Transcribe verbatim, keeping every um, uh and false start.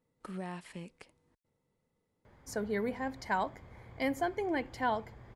graphic. So here we have talc, and something like talc